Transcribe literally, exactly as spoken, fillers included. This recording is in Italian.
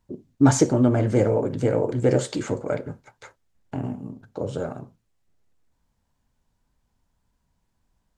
Ma secondo me il vero, il vero, il vero schifo è quello, proprio. È una cosa.